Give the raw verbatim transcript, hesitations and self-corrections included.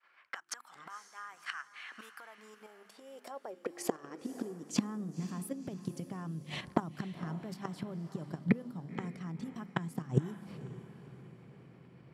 กับเจ้าของบ้านได้ค่ะมีกรณีหนึ่งที่เข้าไปปรึกษาที่คลินิกช่างนะคะซึ่งเป็นกิจกรรมตอบคำถามประชาชนเกี่ยวกับเรื่องของอาคารที่พักอาศัย